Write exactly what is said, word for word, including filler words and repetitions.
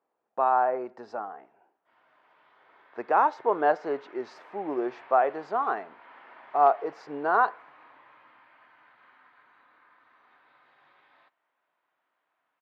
by design. The gospel message is foolish by design. Uh, it's not